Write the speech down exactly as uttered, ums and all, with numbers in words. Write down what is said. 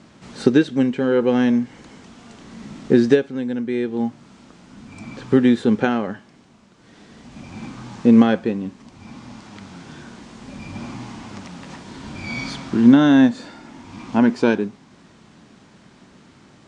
So this wind turbine is definitely going to be able to produce some power, in my opinion. It's pretty nice. I'm excited.